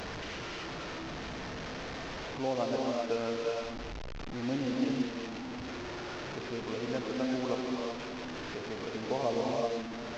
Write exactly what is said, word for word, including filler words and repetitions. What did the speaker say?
loodan, et nii mõnigi, kes võib-olla hiljem seda kuulab, kes võib-olla siin kohal on,